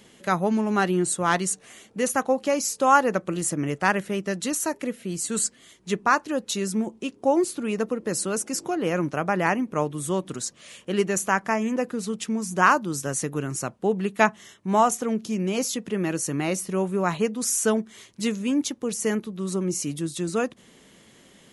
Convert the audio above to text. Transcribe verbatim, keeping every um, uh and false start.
Rômulo Marinho Soares destacou que a história da Polícia Militar é feita de sacrifícios, de patriotismo e construída por pessoas que escolheram trabalhar em prol dos outros. Ele destaca ainda que os últimos dados da segurança pública mostram que neste primeiro semestre houve a redução de vinte por cento dos homicídios dezoito